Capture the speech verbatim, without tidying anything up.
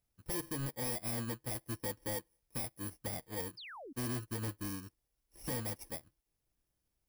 posting uh, on the Cactus website, cactus dot org. It is going to be so much fun.